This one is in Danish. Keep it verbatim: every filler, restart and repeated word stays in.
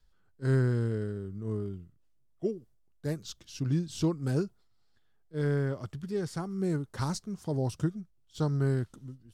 øh, noget god, dansk, solid, sund mad. Øh, og det bliver sammen med Karsten fra Vores Køkken, som øh,